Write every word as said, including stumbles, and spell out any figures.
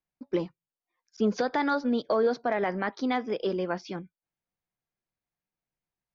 Cumple, sin sótanos ni hoyos para las máquinas de elevación.